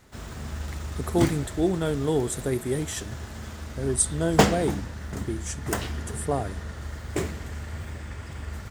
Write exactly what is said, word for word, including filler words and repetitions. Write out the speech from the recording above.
According to all known laws of aviation, there is no way we should be able to fly.